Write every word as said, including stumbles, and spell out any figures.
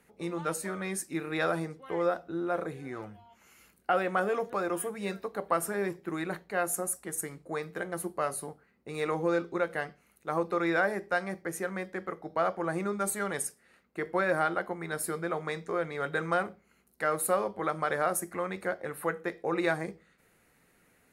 inundaciones y riadas en toda la región. Además de los poderosos vientos capaces de destruir las casas que se encuentran a su paso en el ojo del huracán, las autoridades están especialmente preocupadas por las inundaciones que puede dejar la combinación del aumento del nivel del mar causado por las marejadas ciclónicas, el fuerte oleaje